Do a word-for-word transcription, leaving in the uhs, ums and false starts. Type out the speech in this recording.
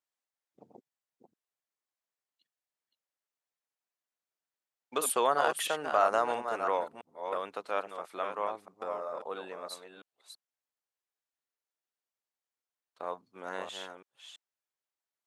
بص، هو انا اكشن بعدها ممكن رعب. لو انت تعرف افلام رعب قول لي مثلا. طب ماشي.